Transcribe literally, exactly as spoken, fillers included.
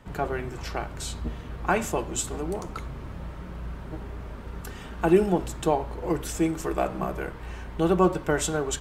covering the tracks. I focused on the walk. I didn't want to talk or to think for that matter, not about the person I was